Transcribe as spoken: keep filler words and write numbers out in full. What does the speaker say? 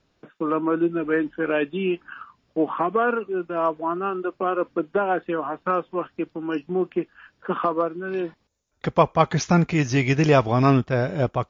خپل عملونه به انفرادي، خو خبر د افغانانو لپاره په دغه یو حساس وخت کې په مجموع کې ښه خبر نه دی. که په پاکستان کې زیږیدلي افغانانو ته